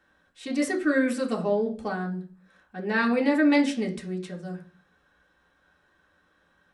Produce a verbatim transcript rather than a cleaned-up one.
She disapproves of the whole plan, and now we never mention it to each other.